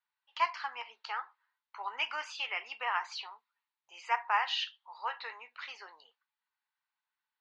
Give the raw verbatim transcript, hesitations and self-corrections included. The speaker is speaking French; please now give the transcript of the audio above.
quatre Américains pour négocier la libération des Apaches retenus prisonniers.